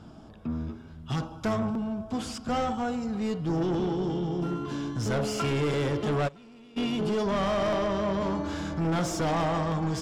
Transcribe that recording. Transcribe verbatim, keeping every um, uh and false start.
А там пускай ведут за все твои дела на самый